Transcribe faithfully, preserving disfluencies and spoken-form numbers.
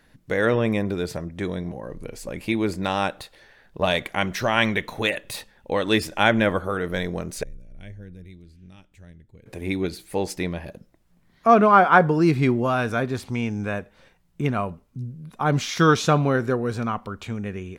barreling into this, I'm doing more of this. Like, he was not like, I'm trying to quit, or at least I've never heard of anyone say that. I heard that he was not trying to quit, that he was full steam ahead. Oh, no, I, I believe he was. I just mean that, you know, I'm sure somewhere there was an opportunity.